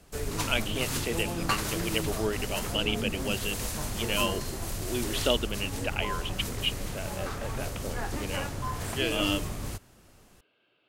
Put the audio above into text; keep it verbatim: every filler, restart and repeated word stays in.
I can't say that we didn't, we never worried about money, but it wasn't, you know, we were seldom in a dire situation at that, at, at that point, you know. Yeah. Um,